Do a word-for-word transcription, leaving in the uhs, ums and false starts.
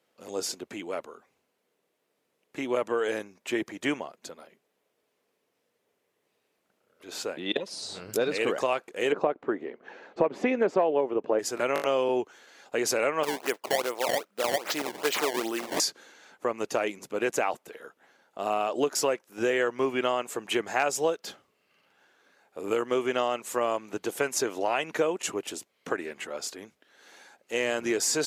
and listen to Pete Weber. Pete Weber and J P Dumont tonight. Just saying. Yes, mm-hmm. that is eight correct. O'clock, eight o'clock pregame. So I'm seeing this all over the place, and I don't know, like I said, I don't know who can give point of all, the team official release from the Titans, but it's out there. Uh, looks like they are moving on from Jim Haslett. They're moving on from the defensive line coach, which is pretty interesting, and the assistant